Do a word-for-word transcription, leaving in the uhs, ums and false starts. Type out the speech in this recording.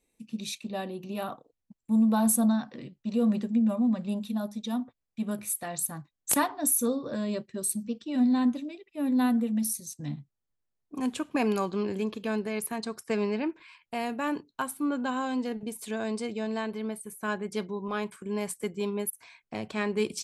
ilişkilerle ilgili ya, bunu ben sana e, biliyor muydum bilmiyorum ama linkini atacağım, bir bak istersen. Sen nasıl e, yapıyorsun? Peki yönlendirmeli mi yönlendirmesiz mi? Yani çok memnun oldum. Linki gönderirsen çok sevinirim. Ee, ben aslında daha önce bir süre önce yönlendirmesi sadece bu mindfulness dediğimiz e, kendi